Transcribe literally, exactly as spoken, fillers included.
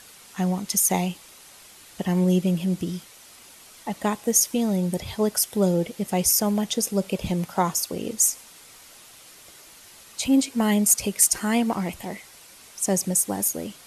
I want to say, but I'm leaving him be. I've got this feeling that he'll explode if I so much as look at him crossways. Changing minds takes time, Arthur, says Miss Leslie.